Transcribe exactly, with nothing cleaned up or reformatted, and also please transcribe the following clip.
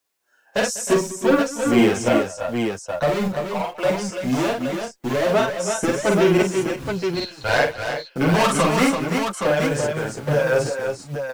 Es simple V S R. Coming complex here, labor, serpentine, serpentine, right, right. Remote from the remote from the